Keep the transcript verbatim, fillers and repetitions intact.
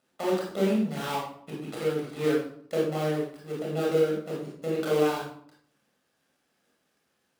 I'll explain now, he returned here, said Myers with another of the cynical laughs.